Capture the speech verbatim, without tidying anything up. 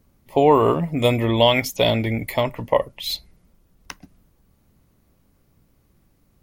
Poorer than their long-standing counterparts.